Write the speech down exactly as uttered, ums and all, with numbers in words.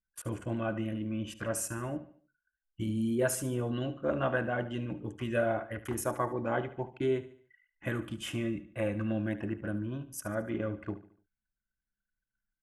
Sou formado em administração e assim, eu nunca, na verdade, nu- eu fiz, a, eu fiz essa faculdade porque era o que tinha é, no momento ali para mim, sabe? É o que eu